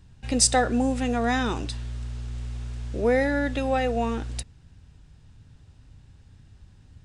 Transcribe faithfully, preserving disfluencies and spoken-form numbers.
I can start moving around. Where do I want